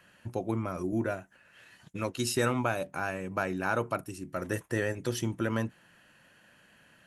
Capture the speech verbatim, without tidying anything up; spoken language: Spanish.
un poco inmadura, no quisieron ba- a- bailar o participar de este evento simplemente